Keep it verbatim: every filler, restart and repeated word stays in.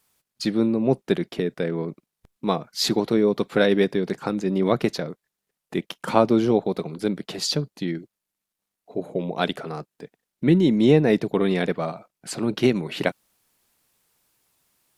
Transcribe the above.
自分の持ってる携帯を、まあ仕事用とプライベート用で完全に分けちゃう。で、カード情報とかも全部消しちゃうっていう方法もありかなって。目に見えないところにあれば、そのゲームを開く。